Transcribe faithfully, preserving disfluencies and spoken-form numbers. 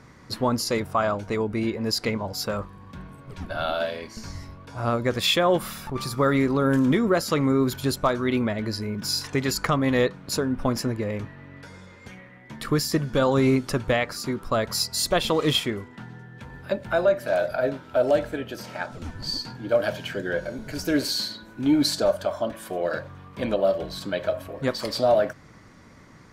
one save file. They will be in this game also. Nice. Uh, we got the shelf, which is where you learn new wrestling moves just by reading magazines. They just come in at certain points in the game. Twisted belly to back suplex, special issue. I, I like that. I, I like that it just happens. You don't have to trigger it. Because I mean, there's new stuff to hunt for in the levels to make up for it. Yep. So it's not like